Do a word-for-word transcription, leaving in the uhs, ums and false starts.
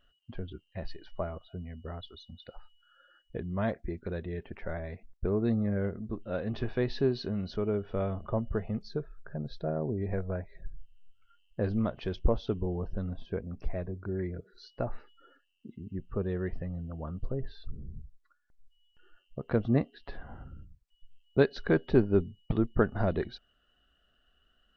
in terms of assets, files in your browsers and stuff, it might be a good idea to try building your uh, interfaces in sort of uh, comprehensive kind of style, where you have like as much as possible within a certain category of stuff. You put everything in the one place. What comes next? Let's go to the Blueprint H U D.